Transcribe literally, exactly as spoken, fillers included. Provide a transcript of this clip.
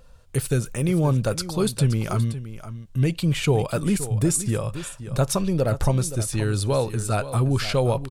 If there's anyone if there's that's anyone close that's to me, close I'm, to me, I'm making sure, at least, sure, this, at least year, this year, that's something that I promised this year as well, is that I will show up